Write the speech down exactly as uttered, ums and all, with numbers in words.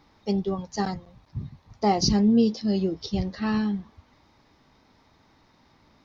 เป็นดวงจันทร์ แต่ฉันมีเธออยู่เคียงข้าง